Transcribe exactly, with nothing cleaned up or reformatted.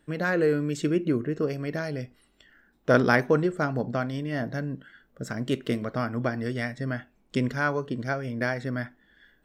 ไม่ได้เลยมีชีวิตอยู่ด้วยตัวเองไม่ได้เลยแต่หลายคนที่ฟังผมตอนนี้เนี่ยท่านภาษาอังกฤษเก่งกว่าตอนอนุบาลเยอะแยะใช่ไหมกินข้าวก็กินข้าวเองได้ใช่ไหม